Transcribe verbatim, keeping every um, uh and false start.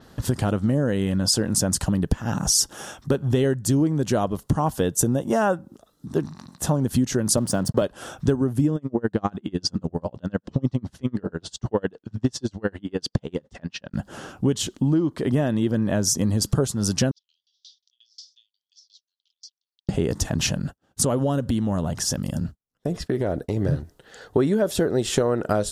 the God of Mary, in a certain sense, coming to pass. But they're doing the job of prophets, and that, yeah, they're telling the future in some sense, but they're revealing where God is in the world, and they're pointing fingers toward this is where he is, pay attention. Which Luke, again, even as in his person as a Gentile, pay attention. So I want to be more like Simeon. Thanks be to God. Amen. Well, you have certainly shown us